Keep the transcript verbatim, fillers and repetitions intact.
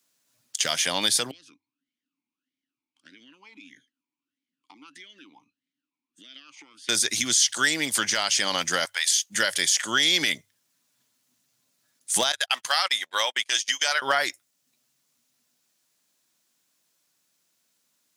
Josh Allen, they said, wasn't. I didn't want to wait a year. I'm not the only one. Vlad Osharov says that he was screaming for Josh Allen on draft day, draft day, screaming. Vlad, I'm proud of you, bro, because you got it right.